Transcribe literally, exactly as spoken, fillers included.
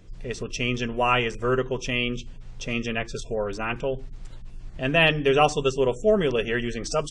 Okay, so change in Y is vertical change, change in X is horizontal. And then there's also this little formula here using subscript.